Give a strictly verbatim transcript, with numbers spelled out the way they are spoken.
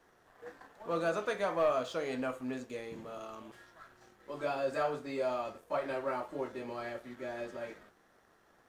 Well, guys, I think I've uh, shown you enough from this game. Um, well, guys, that was the uh, the Fight Night Round Four demo I have for you guys. Like,